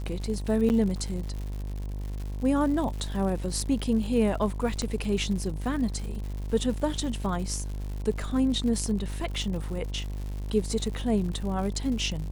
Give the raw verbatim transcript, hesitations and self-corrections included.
market is very limited. We are not, however, speaking here of gratifications of vanity, but of that advice, the kindness and affection of which gives it a claim to our attention.